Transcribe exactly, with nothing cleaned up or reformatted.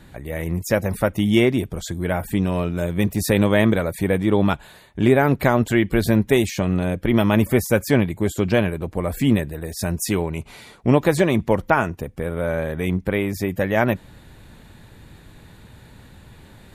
È iniziata infatti ieri e proseguirà fino al ventisei novembre alla Fiera di Roma l'Iran Country Presentation, prima manifestazione di questo genere dopo la fine delle sanzioni. Un'occasione importante per le imprese italiane.